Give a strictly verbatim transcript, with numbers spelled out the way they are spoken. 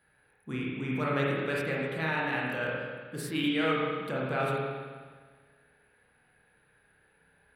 We, we want to make it the best game we can, and uh, the C E O, Doug Bowser,